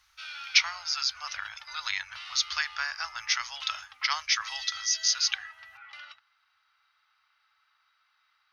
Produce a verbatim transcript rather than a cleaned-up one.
Charles's mother, Lillian, was played by Ellen Travolta, John Travolta's sister.